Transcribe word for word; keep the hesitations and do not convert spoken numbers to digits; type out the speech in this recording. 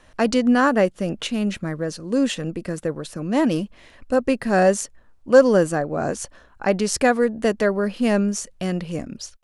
I did not, I think, change my resolution because there were so many, but because, little as I was, I discovered that there were hymns and hymns.